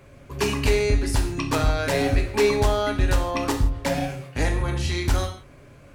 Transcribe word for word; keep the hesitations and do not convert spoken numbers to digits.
He gave me somebody, make me want it all. And when she comes